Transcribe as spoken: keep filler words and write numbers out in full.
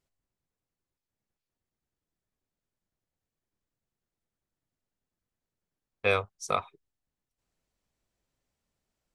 ايوه صح.